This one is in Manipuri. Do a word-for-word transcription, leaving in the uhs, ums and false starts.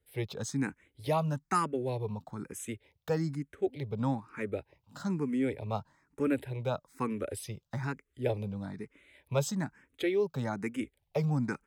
ꯐ꯭ꯔꯤꯖ ꯑꯁꯤꯅ ꯌꯥꯝꯅ ꯇꯥꯕ ꯋꯥꯕ ꯃꯈꯣꯜ ꯑꯁꯤ ꯀꯔꯤꯒꯤ ꯊꯣꯛꯂꯤꯕꯅꯣ ꯍꯥꯏꯕ ꯈꯪꯕ ꯃꯤꯑꯣꯏ ꯑꯃ ꯀꯣꯟꯅꯊꯪꯗ ꯐꯪꯕ ꯑꯁꯤ ꯑꯩꯍꯥꯛ ꯌꯥꯝꯅ ꯅꯨꯡꯉꯥꯏꯔꯦ ꯫ ꯃꯁꯤꯅ ꯆꯌꯣꯜ ꯀꯌꯥꯗꯒꯤ ꯑꯩꯉꯣꯟꯗ